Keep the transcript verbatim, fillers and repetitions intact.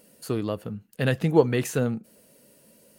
Absolutely love him, and I think what makes him